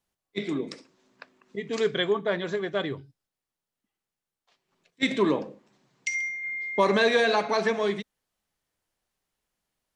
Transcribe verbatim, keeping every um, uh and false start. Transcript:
Título. Título y pregunta, señor secretario. Título. Por medio de la cual se modifica